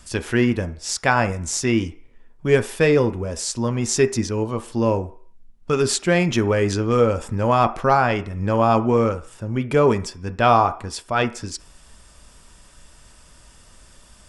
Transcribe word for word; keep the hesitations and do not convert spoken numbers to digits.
To freedom, sky and sea, we have failed where slummy cities overflow. But the stranger ways of earth know our pride and know our worth, and we go into the dark as fighters.